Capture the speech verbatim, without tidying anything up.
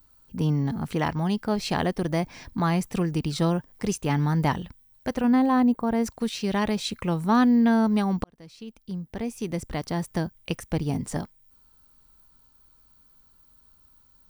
din filarmonică și alături de maestrul dirijor Cristian Mandeal. Petronela Nicorescu și Rareș Șiclovan mi-au împărtășit impresii despre această experiență.